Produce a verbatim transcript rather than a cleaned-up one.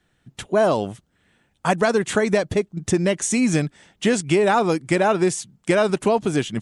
twelve, I'd rather trade that pick to next season. Just get out of the get out of this get out of the twelve position.